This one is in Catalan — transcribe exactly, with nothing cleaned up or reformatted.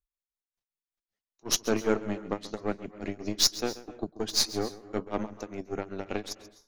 Posteriorment va esdevenir periodista, ocupació que va mantenir durant la resta de la seva vida.